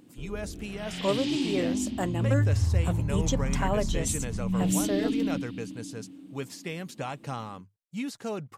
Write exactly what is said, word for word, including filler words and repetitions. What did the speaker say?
U S P S over the years, a number the same of Egyptologists have served other businesses with stamps dot com. Use code